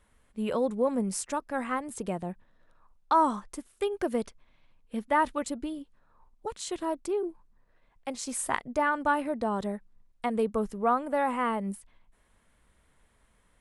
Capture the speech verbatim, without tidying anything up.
The old woman struck her hands together. "Ah, to think of it! If that were to be, what should I do?" And she sat down by her daughter, and they both wrung their hands